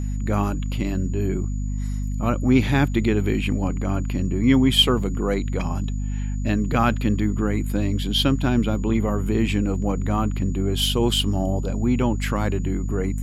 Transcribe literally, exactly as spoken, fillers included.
God can do. Uh, we have to get a vision what God can do. You know, we serve a great God, and God can do great things. And sometimes I believe our vision of what God can do is so small that we don't try to do great things.